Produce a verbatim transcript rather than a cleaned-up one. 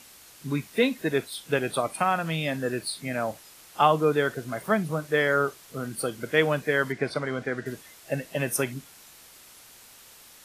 we think that it's that it's autonomy and that it's, you know, I'll go there because my friends went there, and it's like, but they went there because somebody went there because, and and it's like,